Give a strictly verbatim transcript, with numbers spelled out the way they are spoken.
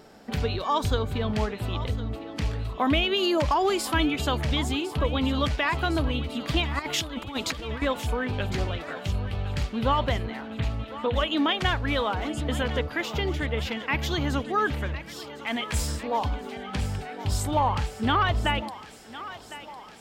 but you also feel more defeated. Or maybe you always find yourself busy, but when you look back on the week, you can't actually point to the real fruit of your labor. We've all been there. But what you might not realize is that the Christian tradition actually has a word for this, and it's sloth. Sloth. Not that